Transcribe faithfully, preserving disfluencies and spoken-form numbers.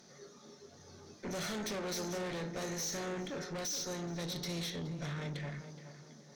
The hunter was alerted by the sound of rustling vegetation behind her.